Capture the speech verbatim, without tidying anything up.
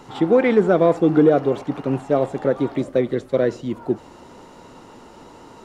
чего реализовал свой галиадорский потенциал, сократив представительство России в Кубке.